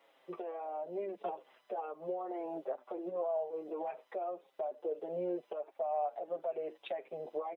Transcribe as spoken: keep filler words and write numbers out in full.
the news of the morning for you all in the West Coast, but the, the news of uh, everybody is checking right